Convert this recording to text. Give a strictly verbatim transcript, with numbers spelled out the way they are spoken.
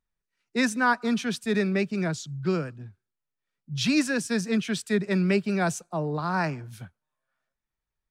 is not interested in making us good. Jesus is interested in making us alive.